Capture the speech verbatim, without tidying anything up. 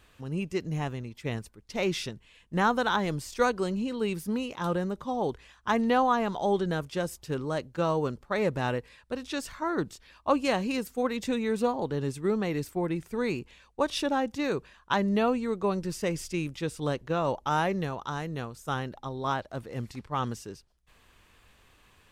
when he didn't have any transportation. Now that I am struggling, he leaves me out in the cold. I know I am old enough just to let go and pray about it, but it just hurts. Oh, yeah, he is forty-two years old and his roommate is forty-three. What should I do? I know you were going to say, Steve, just let go. I know, I know, signed a lot of empty promises.